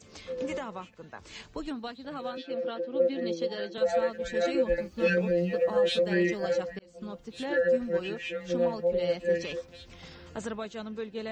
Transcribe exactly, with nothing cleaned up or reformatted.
İndi də hava haqqında. Bugün Bakıda havanın temperaturu bir neçə dərəcə aşağı düşəcək, otuz dörd otuz altı dərəcə olacaq deyir sinoptiklər, gün boyu şimal küləyi əsəcək. Azərbaycanın bölgələri